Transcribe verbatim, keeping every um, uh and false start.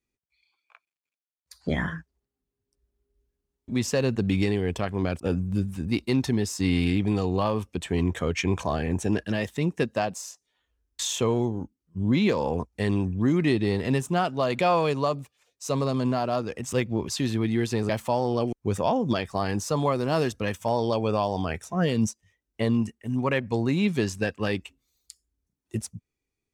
Yeah. We said at the beginning, we were talking about uh, the, the, the intimacy, even the love between coach and clients. And, and I think that that's so real and rooted in, and it's not like, oh, I love some of them and not others. It's like, what, Susie, what you were saying is like, I fall in love with all of my clients, some more than others, but I fall in love with all of my clients. And, and what I believe is that like, it's